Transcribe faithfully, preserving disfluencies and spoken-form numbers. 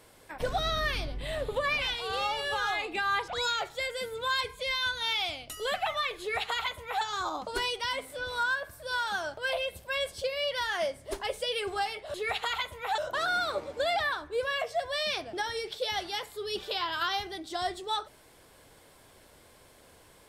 Come on! Wait, oh you! my gosh! Look, this is my challenge! Look at my dress, bro! Wait, that's so awesome! Wait, his friends cheering us! I say they win! Dress, bro! Oh! Luna! We might actually win! No, you can't! Yes, we can! I am the judge. Well,